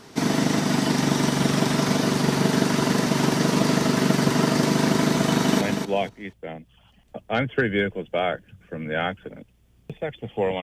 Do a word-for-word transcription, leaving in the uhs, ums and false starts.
Block eastbound. I'm three vehicles back from the accident. This is actually four one.